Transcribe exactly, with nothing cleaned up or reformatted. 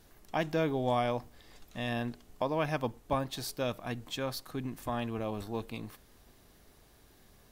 I dug a while, and although I have a bunch of stuff, I just couldn't find what I was looking for.